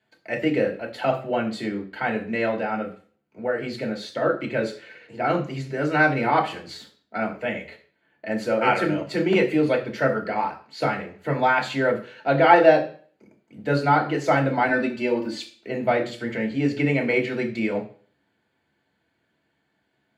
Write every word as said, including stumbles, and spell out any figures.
I think a, a tough one to kind of nail down of where he's going to start, because I don't he doesn't have any options, I don't think. And so it, to, to me, it feels like the Trevor Gott signing from last year of a guy that does not get signed a minor league deal with his invite to spring training. He is getting a major league deal.